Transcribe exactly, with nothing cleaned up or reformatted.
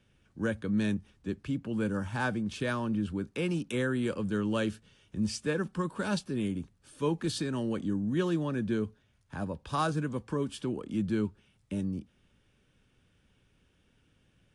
recommend that people that are having challenges with any area of their life, instead of procrastinating, focus in on what you really want to do, have a positive approach to what you do, and the